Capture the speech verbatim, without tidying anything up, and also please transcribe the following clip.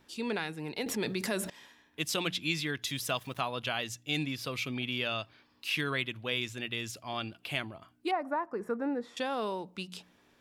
humanizing and intimate because it's so much easier to self-mythologize in these social media curated ways than it is on camera. Yeah, exactly. So then the show became